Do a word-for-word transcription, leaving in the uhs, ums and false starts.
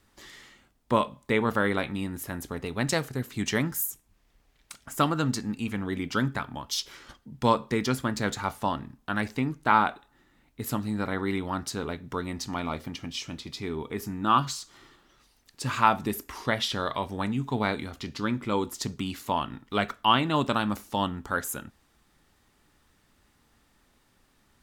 But they were very like me in the sense where they went out for their few drinks. Some of them didn't even really drink that much, but they just went out to have fun. And I think that is something that I really want to like bring into my life in twenty twenty-two, is not to have this pressure of when you go out, you have to drink loads to be fun. Like, I know that I'm a fun person.